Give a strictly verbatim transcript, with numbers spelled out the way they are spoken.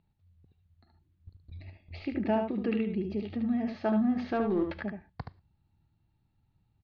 Всегда буду любить, это моя самая солодка.